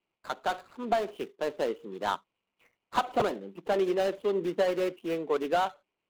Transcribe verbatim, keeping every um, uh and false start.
각각 한 발씩 발사했습니다. 합참은 북한이 이날 쏜 미사일의 비행거리가